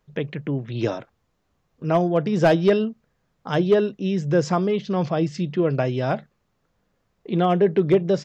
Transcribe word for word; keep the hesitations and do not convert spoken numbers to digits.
respect to V R. Now what is I L? I L is the summation of I C two and I R. In order to get the